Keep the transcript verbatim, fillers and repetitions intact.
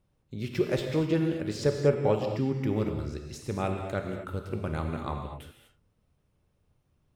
یہِ چھُ oestrogen receptor positive tumour منٛز استعمال کرنہٕ خٲطرٕ بناونہٕ آمُت۔